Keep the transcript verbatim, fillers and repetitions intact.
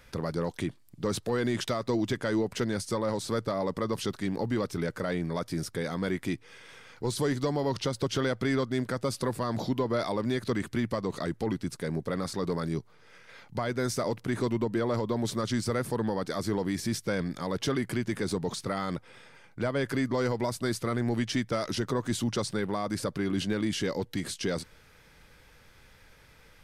trvať roky. Do Spojených štátov utekajú občania z celého sveta, ale predovšetkým obyvatelia krajín Latinskej Ameriky. Vo svojich domovoch často čelia prírodným katastrofám, chudobe, ale v niektorých prípadoch aj politickému prenasledovaniu. Biden sa od príchodu do Bieleho domu snaží zreformovať azylový systém, ale čelí kritike z oboch strán. Ľavé krídlo jeho vlastnej strany mu vyčíta, že kroky súčasnej vlády sa príliš nelíšia od tých z čias